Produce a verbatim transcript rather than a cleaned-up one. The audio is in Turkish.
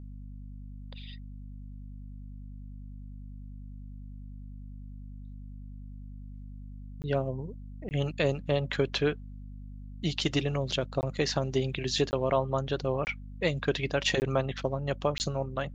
Ya en en en kötü iki dilin olacak kanka. Sende İngilizce de var, Almanca da var. En kötü gider çevirmenlik falan yaparsın online.